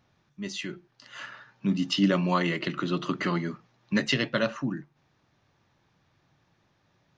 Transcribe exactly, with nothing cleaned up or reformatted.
Messieurs, nous dit-il à moi et à quelques autres curieux, n'attirez pas la foule.